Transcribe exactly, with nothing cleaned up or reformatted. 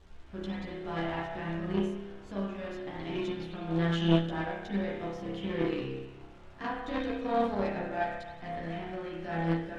protected by Afghan police, soldiers, and agents from the National Directorate of Security. After the convoy arrived at the heavily guarded